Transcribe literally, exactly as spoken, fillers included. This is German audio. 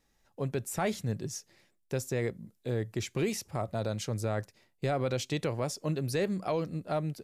Und bezeichnend ist, dass der äh, Gesprächspartner dann schon sagt, ja, aber da steht doch was. Und im selben Abend